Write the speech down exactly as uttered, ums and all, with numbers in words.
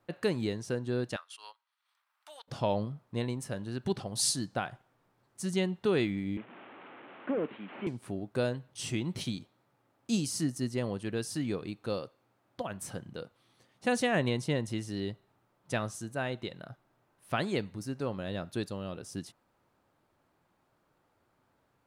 更延伸就是讲说，不同年龄层就是不同世代之间对于个体幸福跟群体意识之间，我觉得是有一个断层的。像现在的年轻人，其实讲实在一点啊，繁衍不是对我们来讲最重要的事情。